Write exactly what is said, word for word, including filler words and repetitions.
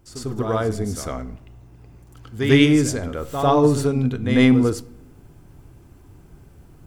of the rising sun. These and a thousand nameless